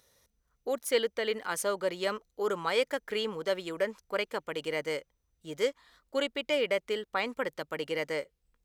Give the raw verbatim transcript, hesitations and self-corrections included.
உட்செலுத்தலின் அசௌகரியம் ஒரு மயக்க கிரீம் உதவியுடன் குறைக்கப்படுகிறது, இது குறிப்பிட்ட இடத்தில் பயன்படுத்தப்படுகிறது.